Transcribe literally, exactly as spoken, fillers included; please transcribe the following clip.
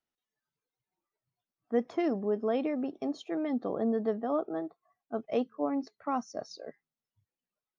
The tube would later be instrumental in the development of Acorn's processor.